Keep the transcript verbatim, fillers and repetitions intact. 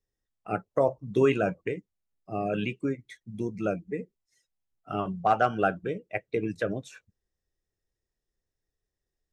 আর টক দই লাগবে, লিকুইড দুধ লাগবে, বাদাম লাগবে এক টেবিল চামচ,